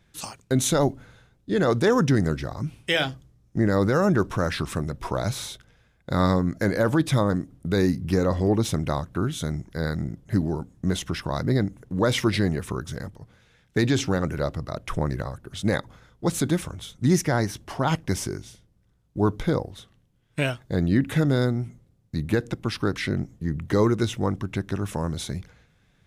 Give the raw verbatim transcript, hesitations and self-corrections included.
thought. And so, you know, they were doing their job. Yeah. You know, they're under pressure from the press. Um, and every time they get a hold of some doctors and, and who were misprescribing, in West Virginia, for example, they just rounded up about twenty doctors. Now, what's the difference? These guys' practices were pills. Yeah. And you'd come in, you'd get the prescription, you'd go to this one particular pharmacy,